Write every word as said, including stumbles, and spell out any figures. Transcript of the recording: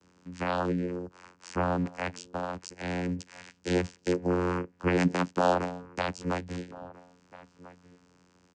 value from Xbox, and if it were Grand Theft Auto, that's my game.